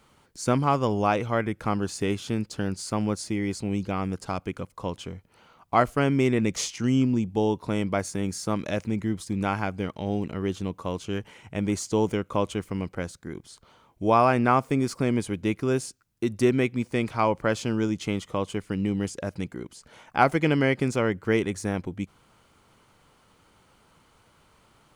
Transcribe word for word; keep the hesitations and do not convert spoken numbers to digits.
Somehow the lighthearted conversation turned somewhat serious when we got on the topic of culture. Our friend made an extremely bold claim by saying some ethnic groups do not have their own original culture and they stole their culture from oppressed groups. While I now think this claim is ridiculous, it did make me think how oppression really changed culture for numerous ethnic groups. African Americans are a great example because